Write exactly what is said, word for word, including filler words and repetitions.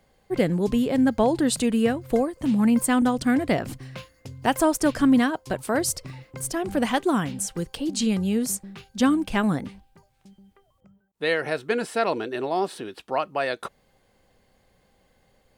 Jordan will be in the Boulder studio for the Morning Sound Alternative. That's all still coming up, but first, it's time for the headlines with K G N U's John Kellen. There has been a settlement in lawsuits brought by a